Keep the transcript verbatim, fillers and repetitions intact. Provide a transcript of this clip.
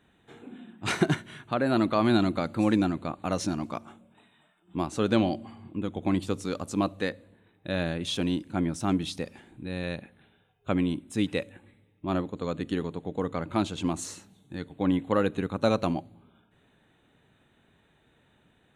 晴れなのか雨なのか曇りなのか嵐なのか、まあそれでも本当にここに一つ集まって、えー、一緒に神を賛美してで神について学ぶことができることを心から感謝します。えー、ここに来られている方々も